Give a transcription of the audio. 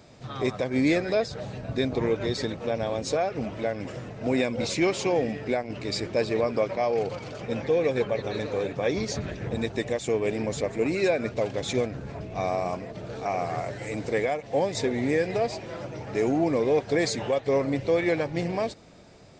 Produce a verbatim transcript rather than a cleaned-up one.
estas viviendas dentro de lo que es el plan Avanzar, un plan muy ambicioso, un plan que se está llevando a cabo en todos los departamentos del país. En este caso venimos a Florida, en esta ocasión a, a entregar once viviendas de uno, dos, tres y cuatro dormitorios, las mismas.